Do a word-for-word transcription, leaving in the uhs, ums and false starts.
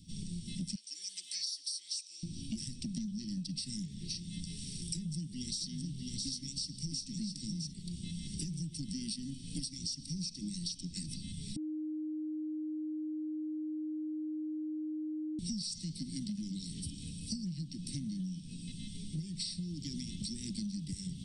If you're going to be successful, you have to be willing to change. Every blessing is not supposed to be permanent. Every provision is not supposed to last forever. Who's speaking into your life? Who are you depending on? Make sure they're not dragging you down.